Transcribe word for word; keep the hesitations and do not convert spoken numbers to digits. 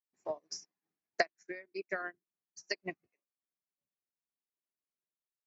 falls that rarely turn significant.